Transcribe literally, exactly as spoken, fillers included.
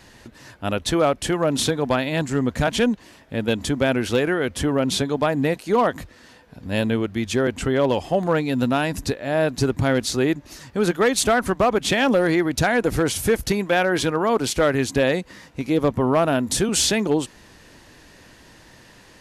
On a two-out, two-run single by Andrew McCutcheon, and then two batters later, a two-run single by Nick York. And then it would be Jared Triolo homering in the ninth to add to the Pirates' lead. It was a great start for Bubba Chandler. He retired the first fifteen batters in a row to start his day. He gave up a run on two singles.